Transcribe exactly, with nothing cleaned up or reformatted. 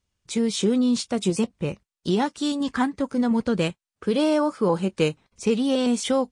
中就任したジュゼッペ・イアキーニ監督の下で、プレーオフを経て、セリエ A 昇